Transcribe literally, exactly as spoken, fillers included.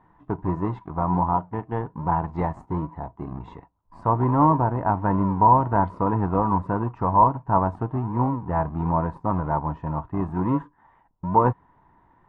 به پزشک و محقق برجسته‌ای تبدیل میشه. سابینا برای اولین بار در سال هزار و نهصد و چهار توسط یونگ در بیمارستان روانشناختی زوریخ با